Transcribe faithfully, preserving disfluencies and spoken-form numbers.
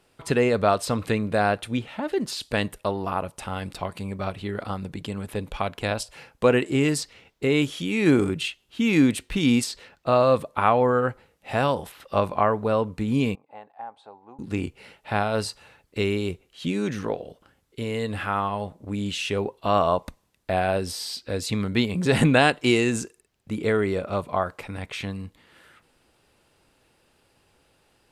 Today about something that we haven't spent a lot of time talking about here on the Begin Within podcast, but it is a huge, huge piece of our health, of our well-being, and absolutely has a huge role in how we show up as, as human beings, and that is the area of our connection